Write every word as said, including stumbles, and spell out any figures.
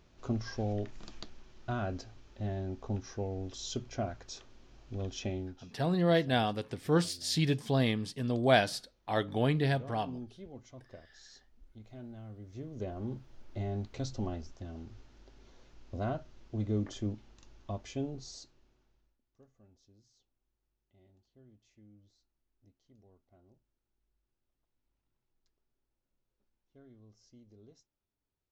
control add and control subtract will change. I'm telling you right now that the first seeded flames in the West are going to have problems. Keyboard shortcuts. You can now review them and customize them. For that, we go to Options, Preferences, and here you choose the keyboard panel. Here you will see the list